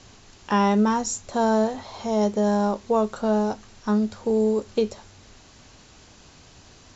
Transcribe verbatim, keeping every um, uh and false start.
I must had work unto it.